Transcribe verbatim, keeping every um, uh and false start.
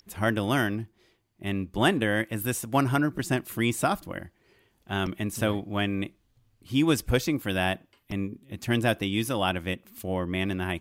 It's hard to learn. And Blender is this one hundred percent free software. Um, and so right. when he was pushing for that, and it turns out they use a lot of it for Man in the High